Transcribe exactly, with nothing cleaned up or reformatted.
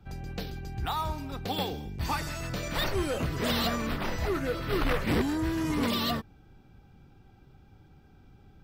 Long hole fight.